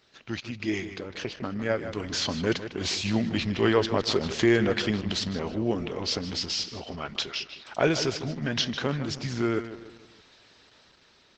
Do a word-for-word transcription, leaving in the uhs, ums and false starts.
durch die Gegend. Da kriegt man mehr übrigens von mit. Ist Jugendlichen durchaus mal zu empfehlen, da kriegen sie ein bisschen mehr Ruhe und außerdem ist es romantisch. Alles, was Gutmenschen können, ist diese